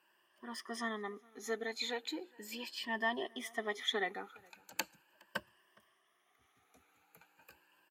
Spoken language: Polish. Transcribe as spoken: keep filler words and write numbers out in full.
Rozkazano nam zebrać rzeczy, zjeść śniadanie i stawać w szeregach.